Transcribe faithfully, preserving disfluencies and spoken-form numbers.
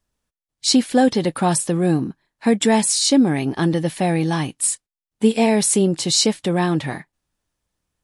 She floated across the room, her dress shimmering under the fairy lights. The air seemed to shift around her.